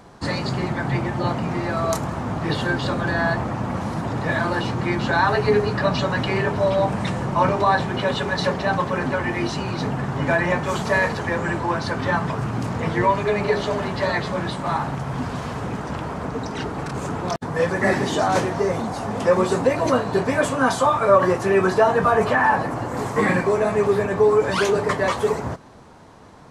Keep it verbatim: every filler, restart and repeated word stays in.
Saints game, if they get lucky, they, uh, they serve some of that. The L S U game. So alligator meat comes from a gator farm. Otherwise, we catch them in September for the thirty day season. You got to have those tags to be able to go in September. And you're only going to get so many tags for the spot. Maybe they decided today. There was a bigger one. The biggest one I saw earlier today was down there by the cabin. We're going to go down there. We're going to go and go look at that too.